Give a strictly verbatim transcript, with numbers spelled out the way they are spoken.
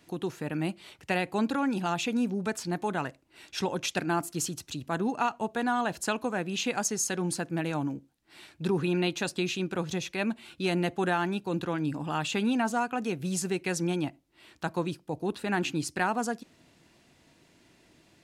pokutu firmy, které kontrolní hlášení vůbec nepodaly. Šlo o čtrnáct tisíc případů a o penále v celkové výši asi sedm set milionů. Druhým nejčastějším prohřeškem je nepodání kontrolního hlášení na základě výzvy ke změně. Takových pokut finanční správa zatím